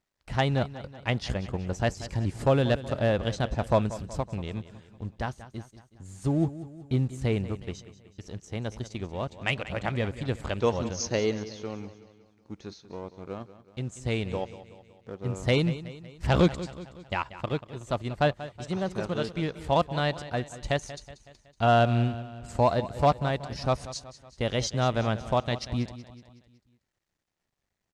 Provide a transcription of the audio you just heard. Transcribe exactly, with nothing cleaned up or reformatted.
keine Einschränkungen. Das heißt, ich kann die volle Laptop, äh, Rechner-Performance zum Zocken nehmen. Und das ist so insane, wirklich. Ist insane das richtige Wort? Mein Gott, heute haben wir aber viele Fremdworte. Doch, insane ist schon ein gutes Wort, oder? Insane. Doch. Insane? Verrückt. Ja, verrückt ist es auf jeden Fall. Ich nehme ganz kurz mal das Spiel Fortnite als Test. Ähm, For äh, Fortnite schafft der Rechner, wenn man Fortnite spielt,